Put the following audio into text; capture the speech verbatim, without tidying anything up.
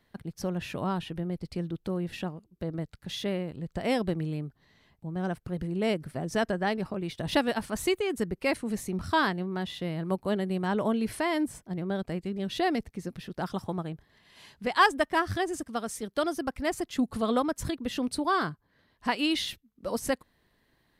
ניצול השואה, שבאמת את ילדותו אי אפשר באמת קשה לתאר במילים. הוא אומר עליו פריבילג, ועל זה אתה עדיין יכול להשתעשע, ואף עשיתי את זה בכיף ובשמחה. אני ממש, אלמוג כהן, אני מעל אונלי פנס, אני אומרת, הייתי נרשמת, כי זה פשוט אחלה חומרים. ואז דקה אחרי זה, זה כבר הסרטון הזה בכנסת, שהוא כבר לא מצחיק בשום צורה. האיש עושה